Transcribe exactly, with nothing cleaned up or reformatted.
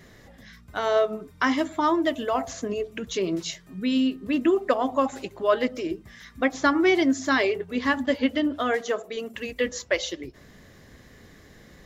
Um, I have found that lots need to change. We, we do talk of equality, but somewhere inside we have the hidden urge of being treated specially.